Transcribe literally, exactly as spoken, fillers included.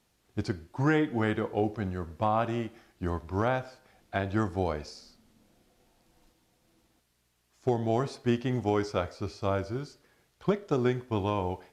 It's a great way to open your body, your breath, and your voice. For more speaking voice exercises, click the link below